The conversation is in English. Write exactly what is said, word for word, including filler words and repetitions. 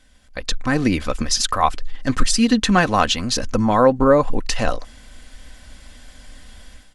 I took my leave of Missus Croft and proceeded to my lodgings at the Marlborough Hotel.